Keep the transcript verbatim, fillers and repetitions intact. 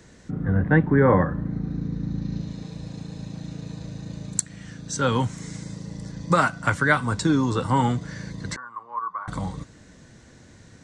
And I think we are. So, but I forgot my tools at home to turn the water back on.